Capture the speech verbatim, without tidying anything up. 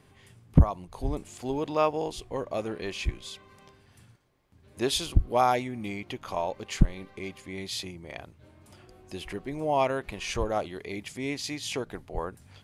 problem coolant fluid levels, or other issues. This is why you need to call a trained H V A C man. This dripping water can short out your H V A C circuit board,